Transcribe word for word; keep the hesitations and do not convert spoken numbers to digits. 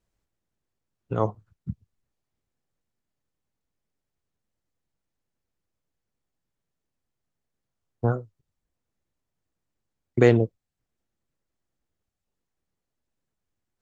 No. Ah, bene.